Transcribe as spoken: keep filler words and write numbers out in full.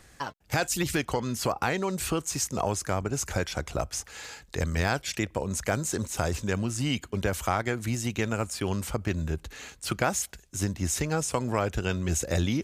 Herzlich willkommen zur einundvierzigsten Ausgabe des Culture Clubs. Der März steht bei uns ganz im Zeichen der Musik und der Frage, wie sie Generationen verbindet. Zu Gast sind die Singer-Songwriterin Miss Ellie